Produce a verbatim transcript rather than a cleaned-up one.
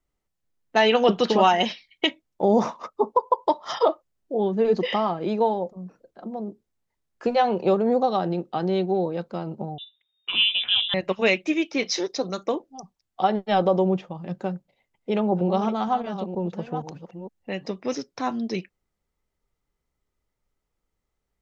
나 이런 것도 오토바이. 좋아해. 어, 어, 되게 좋다. 이거 응. 한번 그냥 여름 휴가가 아니, 아니고 약간, 어, 너무 액티비티에 치우쳤나 또? 아니야, 나 너무 좋아. 약간 이런 거 뭔가 하나 하면 조금 더 좋은 것 같아. 네, 또 뿌듯함도 있고.